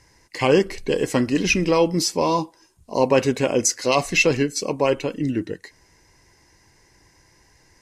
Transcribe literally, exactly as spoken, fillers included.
Kalk, der evangelischen Glaubens war, arbeitete als grafischer Hilfsarbeiter in Lübeck.